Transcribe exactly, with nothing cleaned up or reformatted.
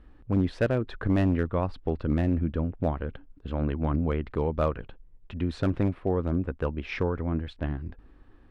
When you set out to commend your gospel to men who don't want it, there's only one way to go about it: to do something for them that they'll be sure to understand.